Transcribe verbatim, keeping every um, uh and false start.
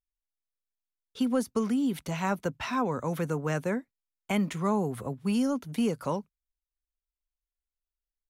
He was believed to have the power over the weather and drove a wheeled vehicle